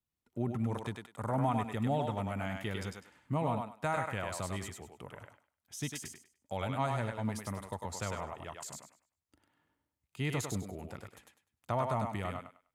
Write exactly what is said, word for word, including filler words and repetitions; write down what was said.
udmurtit, romanit ja moldovan venäjänkieliset, me ollaan tärkeä osa viisukulttuuria. Siksi olen aiheelle omistanut koko seuraavan jakson. Kiitos kun kuuntelit. Tavataan pian